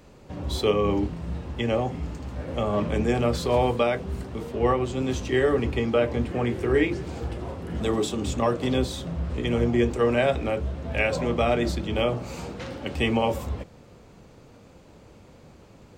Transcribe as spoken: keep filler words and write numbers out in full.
So, you know, um, and then I saw back before I was in this chair, when he came back in twenty-three, there was some snarkiness, you know, him being thrown out, and I asked him about it. He said, you know, I came off